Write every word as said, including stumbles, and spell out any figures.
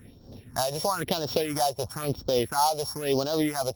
I just wanted to kind of show you guys the trunk space. Obviously, whenever you have a